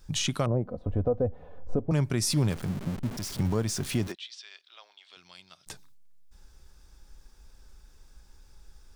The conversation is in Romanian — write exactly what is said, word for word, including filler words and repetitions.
și ca noi, ca societate, să punem presiune pentru că aceste schimbări să fie decise la un nivel mai înalt.